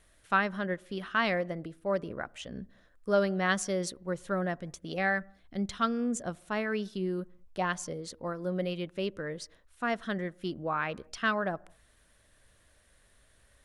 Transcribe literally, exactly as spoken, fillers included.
five hundred feet higher than before the eruption. Glowing masses were thrown up into the air, and tongues of fiery hue gases or illuminated vapors five hundred feet wide towered up.